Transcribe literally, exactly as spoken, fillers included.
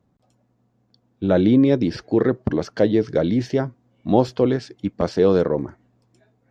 La línea discurre por las calles Galicia, Móstoles y Paseo de Roma.